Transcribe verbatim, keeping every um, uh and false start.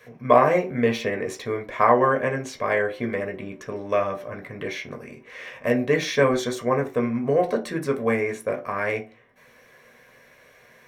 My mission is to empower and inspire humanity to love unconditionally. And this show is just one of the multitudes of ways that I